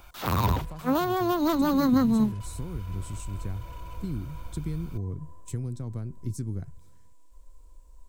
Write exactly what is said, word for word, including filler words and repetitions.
所有人都是输家。第五，这边我全文照搬，一字不改。